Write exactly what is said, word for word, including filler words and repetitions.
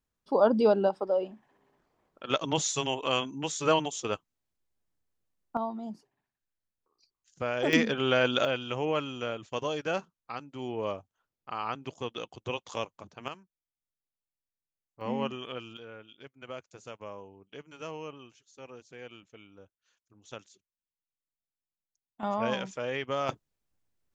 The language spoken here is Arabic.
فوق ارضي ولا فضائي؟ لا، نص نص نص ده ونص ده. اه ماشي. فايه ال- ال- اللي هو ال- الفضائي ده عنده آه، عنده قد- قدرات خارقة، تمام. فهو امم. ال ال الابن بقى اكتسبها، والابن ده هو الشخصية الرئيسية ال- في ال- في المسلسل. فايه اه. فايه بقى